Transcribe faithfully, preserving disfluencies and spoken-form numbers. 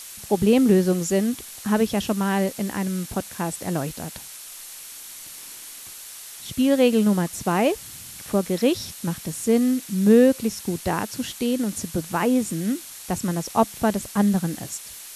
Problemlösung sind, habe ich ja schon mal in einem Podcast erläutert. Spielregel Nummer zwei. Vor Gericht macht es Sinn, möglichst gut dazustehen und zu beweisen, dass man das Opfer des anderen ist.